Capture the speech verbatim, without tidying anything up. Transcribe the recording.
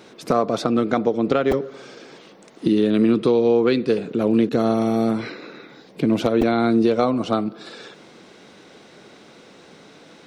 Estaba pasando en campo contrario y en el minuto veinte, la única que nos habían llegado, nos han